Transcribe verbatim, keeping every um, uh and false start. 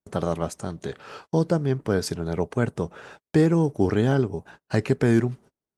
tardar bastante. O también puedes ir a un aeropuerto. Pero ocurre algo, hay que pedir un